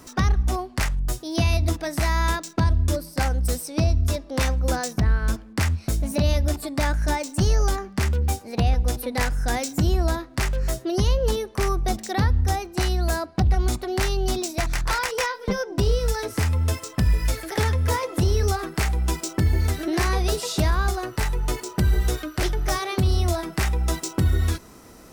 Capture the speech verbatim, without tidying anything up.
в парку, я иду по зоопарку, солнце светит мне в глаза. Зря год сюда ходила, зря год сюда ходила. Мне не купят крокодила, потому что мне нельзя. А я влюбилась в крокодила, навещала и кормила.